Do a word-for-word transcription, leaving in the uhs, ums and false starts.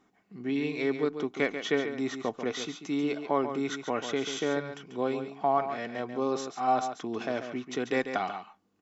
being able to capture this complexity, all this conversation going on enables us to have richer data.